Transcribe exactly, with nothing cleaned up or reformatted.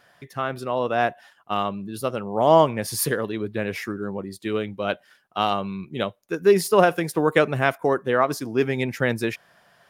times and all of that. Um, there's nothing wrong necessarily with Dennis Schroeder and what he's doing, but um, you know, th- they still have things to work out in the half court. They're obviously living in transition.